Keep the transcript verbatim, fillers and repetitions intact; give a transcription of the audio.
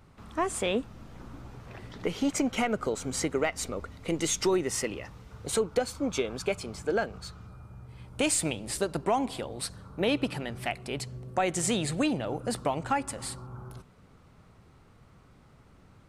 I see. The heat and chemicals from cigarette smoke can destroy the cilia, and so dust and germs get into the lungs. This means that the bronchioles may become infected by a disease we know as bronchitis.